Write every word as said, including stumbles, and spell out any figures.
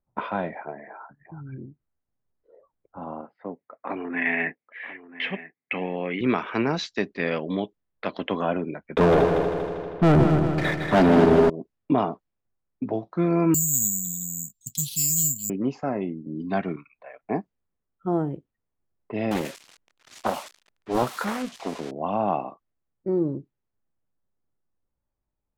はいはいはいはい。うん。ああ、そうか。あのね、ちょっと今話してて思ったことがあるんだけど、うん。あの、まあ、僕、今年よんじゅうにさいになるんだよね。はい。で、あ、若い頃は、うん。